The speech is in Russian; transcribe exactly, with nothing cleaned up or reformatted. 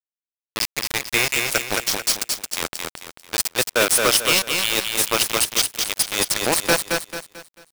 Это сложнее, и сложнее мозга.